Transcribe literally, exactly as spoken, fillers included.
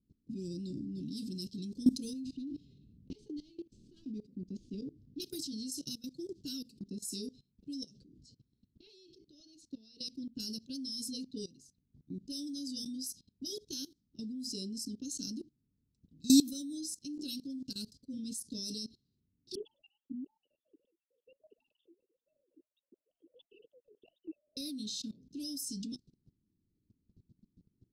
no, no, no livro, né, que ele encontrou, enfim. Essa Ned sabe o que aconteceu, e a partir disso ela vai contar o que aconteceu pro Lockwood. É aí que toda a história é contada para nós, leitores. Então, nós vamos voltar alguns anos no passado e vamos entrar em contato com uma história que Earnshaw trouxe de uma